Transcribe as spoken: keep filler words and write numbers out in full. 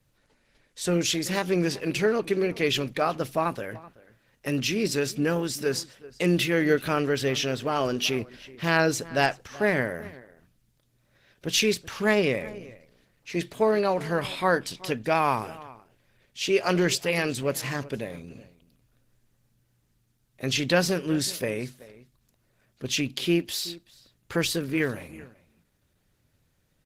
So she's having this internal communication with God the Father, and Jesus knows this interior conversation as well, and she has that prayer. But she's praying. She's pouring out her heart to God. She understands what's happening. And she doesn't lose faith, but she keeps persevering.